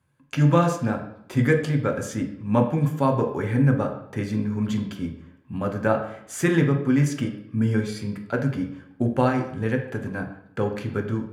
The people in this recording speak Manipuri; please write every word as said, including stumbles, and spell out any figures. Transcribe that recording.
ꯀ꯭ꯌꯨꯕꯥꯁꯅ ꯊꯤꯒꯠꯂꯤꯕ ꯑꯁꯤ ꯃꯄꯨꯡ ꯐꯥꯕ ꯑꯣꯏꯍꯟꯅꯕ ꯊꯤꯖꯤꯟ ꯍꯨꯝꯖꯤꯟꯈꯤ, ꯃꯗꯨꯗ ꯁꯤꯜꯂꯤꯕ ꯄꯨꯂꯤꯁꯀꯤ ꯃꯤꯑꯣꯏꯁꯤꯡ ꯑꯗꯨꯒꯤ ꯎꯄꯥꯏ ꯂꯩꯔꯛꯇꯗꯅ ꯇꯧꯈꯤꯕꯗꯨ